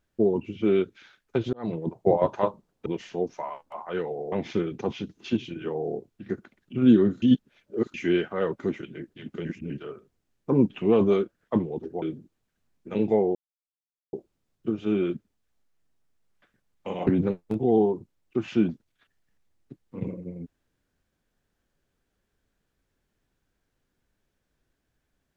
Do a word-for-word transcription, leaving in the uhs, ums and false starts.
过，就是泰式按摩的话，它的手法还有方式，它是其实有一个就是有一个医学还有科学的一个根据的。他们主要的按摩的话，能够就是呃也能够就是嗯